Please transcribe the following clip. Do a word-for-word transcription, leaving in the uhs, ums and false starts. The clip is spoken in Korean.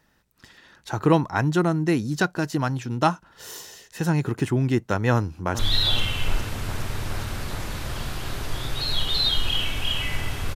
자, 그럼 안전한데 이자까지 많이 준다? 세상에 그렇게 좋은 게 있다면 말씀...